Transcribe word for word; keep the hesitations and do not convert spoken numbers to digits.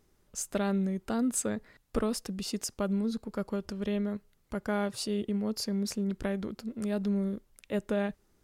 странные танцы, просто беситься под музыку какое-то время, пока все эмоции и мысли не пройдут. Я думаю, это